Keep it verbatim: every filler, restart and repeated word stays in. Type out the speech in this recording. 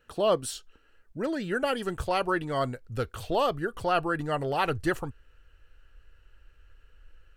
clubs, really, you're not even collaborating on the club. You're collaborating on a lot of different